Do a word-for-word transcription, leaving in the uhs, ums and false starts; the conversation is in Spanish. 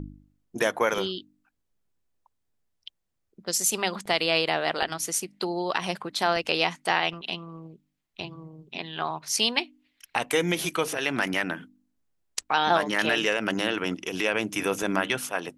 De acuerdo. Y entonces sí me gustaría ir a verla. No sé si tú has escuchado de que ya está en, en, en, en los cines. Acá en México sale mañana. Ah, ok. Mañana, el día de mañana, el veinte el día veintidós de mayo sale.